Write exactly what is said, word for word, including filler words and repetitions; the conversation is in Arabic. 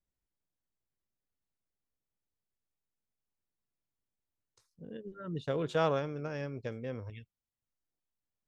لا مش هقول شعره يا عم، لا يا عم كان بيعمل حاجات.